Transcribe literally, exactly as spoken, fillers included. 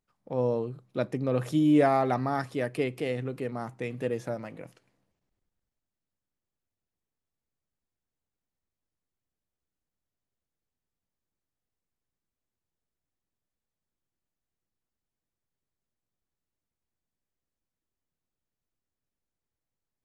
¿O la tecnología, la magia? ¿Qué, qué es lo que más te interesa de Minecraft?